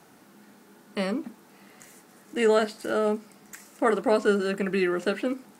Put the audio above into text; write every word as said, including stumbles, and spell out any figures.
And the last uh, part of the process is going to be reception.